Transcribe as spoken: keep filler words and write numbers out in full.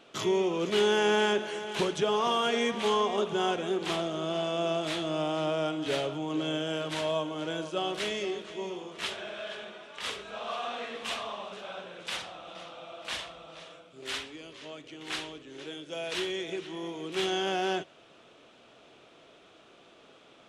خونه کجای مادر من جوون امام رضا میخونه کجای مادر من روی خاک حجر غریبونه